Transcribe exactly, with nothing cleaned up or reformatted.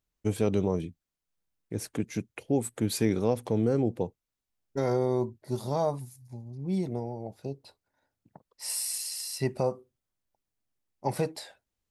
je veux faire de ma vie. Est-ce que tu trouves que c'est grave quand même ou pas? Euh, grave, oui et non, en fait. C'est pas. En fait.